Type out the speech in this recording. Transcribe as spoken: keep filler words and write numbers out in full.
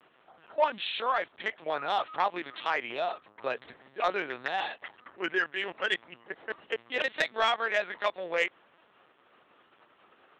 Well, I'm sure I picked one up, probably to tidy up, but other than that, would there be one in here? Yeah, I think Robert has a couple weight